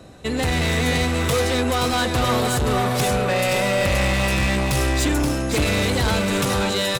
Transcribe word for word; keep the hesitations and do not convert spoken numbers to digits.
Shoot,